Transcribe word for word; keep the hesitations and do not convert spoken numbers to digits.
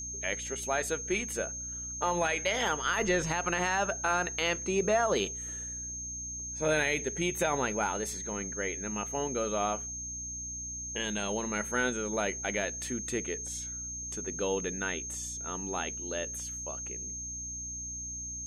extra slice of pizza. I'm like, damn, I just happen to have an empty belly. So then I ate the pizza. I'm like, wow, this is going great. And then my phone goes off. And uh, one of my friends is like, I got two tickets to the Golden Knights. I'm like, let's fucking